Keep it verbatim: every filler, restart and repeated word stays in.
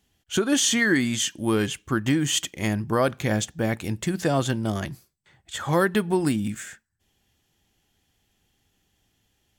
So this series was produced and broadcast back in two thousand nine. It's hard to believe